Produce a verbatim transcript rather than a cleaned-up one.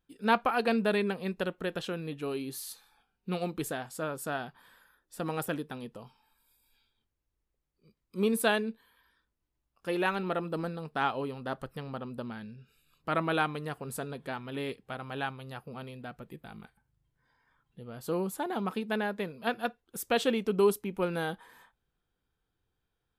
napakaganda rin ng interpretasyon ni Joyce nung umpisa sa sa sa mga salitang ito. Minsan kailangan maramdaman ng tao yung dapat niyang maramdaman para malaman niya kung saan nagkamali, para malaman niya kung ano yung dapat itama. Diba? So sana makita natin, at, at especially to those people na